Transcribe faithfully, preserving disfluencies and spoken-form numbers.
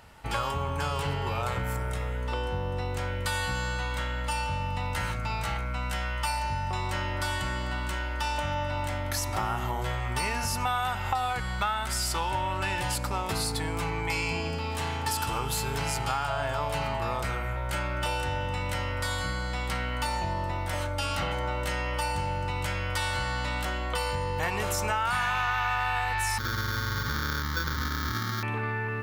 No, no other. Cause my home is my heart, my soul is close to me, as close as my own brother. And it's not